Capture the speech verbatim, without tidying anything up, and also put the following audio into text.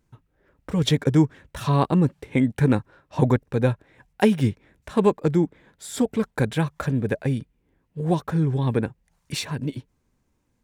Project ꯑꯗꯨ ꯊꯥ ꯑꯃ ꯊꯦꯡꯊꯅ ꯍꯧꯒꯠꯄꯗ ꯑꯩꯒꯤ ꯊꯕꯛ ꯑꯗꯨ ꯁꯣꯛꯂꯛꯀꯗ꯭ꯔꯥ ꯈꯟꯕꯗ ꯑꯩ ꯋꯥꯈꯜ ꯋꯥꯕꯅ ꯏꯁꯥ ꯅꯤꯛꯏ꯫